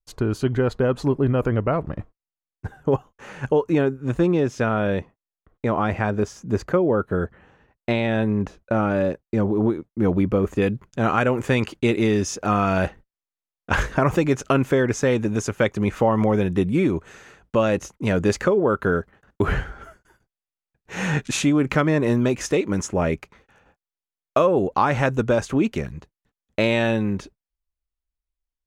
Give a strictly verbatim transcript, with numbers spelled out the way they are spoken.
to suggest absolutely nothing about me. well, well, you know, the thing is, uh, you know, I had this this coworker, and uh, you know, we, you know, we both did. And I don't think it is. Uh, I don't think it's unfair to say that this affected me far more than it did you. But you know, this coworker, she would come in and make statements like, "Oh, I had the best weekend," and